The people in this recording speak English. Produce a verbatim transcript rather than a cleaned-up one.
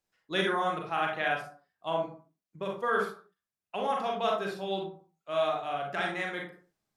later on in the podcast. Um, but first, I want to talk about this whole uh, uh, dynamic